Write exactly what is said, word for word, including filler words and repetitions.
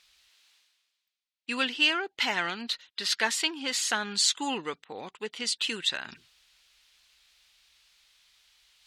You will hear a parent discussing his son's school report with his tutor.